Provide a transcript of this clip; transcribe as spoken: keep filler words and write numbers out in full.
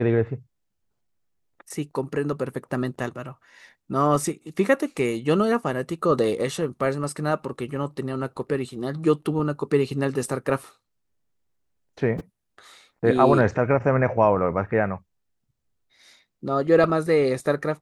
¿Qué le iba a decir? Sí, comprendo perfectamente, Álvaro. No, sí, fíjate que yo no era fanático de Age of Empires más que nada porque yo no tenía una copia original. Yo tuve una copia original de StarCraft. Sí. Eh, ah, bueno, Y StarCraft también he jugado, lo que pasa es que ya no. no, yo era más de StarCraft